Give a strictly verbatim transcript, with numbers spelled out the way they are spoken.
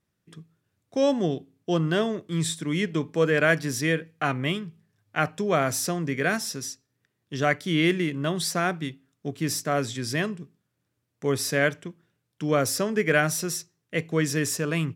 Como o não instruído poderá dizer amém à tua ação de graças, já que ele não sabe o que estás dizendo? Por certo, tua ação de graças é coisa excelente.